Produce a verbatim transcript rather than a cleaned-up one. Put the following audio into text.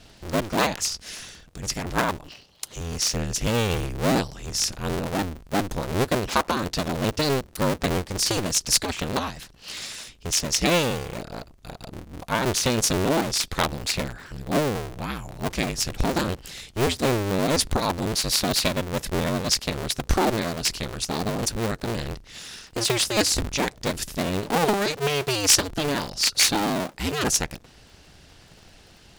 web class. But he's got a problem. He says, hey, well, he's on the web, web portal. You can hop on to the LinkedIn group and you can see this discussion live. He says, hey, uh, uh, I'm seeing some noise problems here. Oh, wow. Okay, I said, hold on. Usually noise problems associated with mirrorless cameras, the pro mirrorless cameras, all the ones we recommend, is usually a subjective thing, or it may be something else. So hang on a second.